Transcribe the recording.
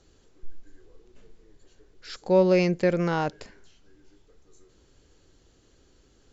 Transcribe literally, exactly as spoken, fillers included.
школа интернат